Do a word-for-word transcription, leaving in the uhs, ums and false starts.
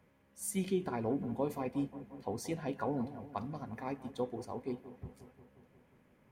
司機大佬唔該快啲，頭先喺九龍塘品蘭街跌左部手機